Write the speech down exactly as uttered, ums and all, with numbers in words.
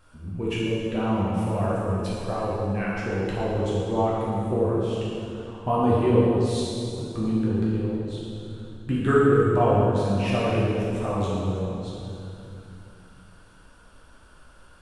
which looked down afar from its proud natural towers of rock and forest, on the hills, the dwindled hills, begirt with bowers and shrouded with a thousand willows.